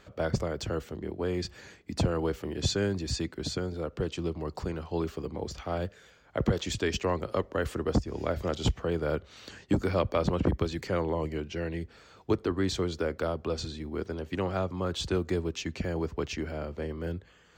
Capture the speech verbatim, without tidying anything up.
Backslide, turn from your ways. You turn away from your sins, your secret sins. And I pray that you live more clean and holy for the Most High. I pray that you stay strong and upright for the rest of your life. And I just pray that you could help out as much people as you can along your journey with the resources that God blesses you with. And if you don't have much, still give what you can with what you have. Amen.